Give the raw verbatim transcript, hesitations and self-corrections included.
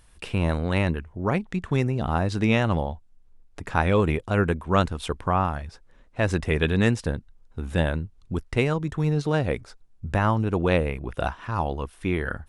can landed right between the eyes of the animal. The coyote uttered a grunt of surprise, hesitated an instant, then, with tail between his legs, bounded away with a howl of fear.